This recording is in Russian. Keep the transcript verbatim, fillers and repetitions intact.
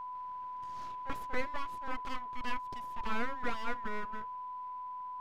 Посмотрим интересный сериал «Я, мама».